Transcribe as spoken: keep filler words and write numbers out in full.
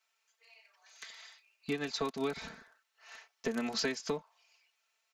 Y en el software tenemos esto,